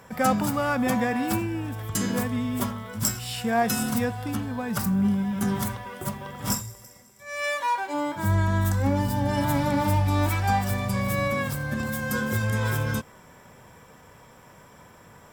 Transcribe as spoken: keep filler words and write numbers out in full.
Пока пламя горит в крови, счастье ты возьми.